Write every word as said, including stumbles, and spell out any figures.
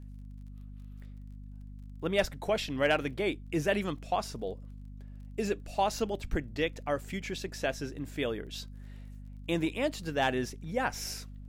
Let me ask a question right out of the gate. Is that even possible? Is it possible to predict our future successes and failures? And the answer to that is yes.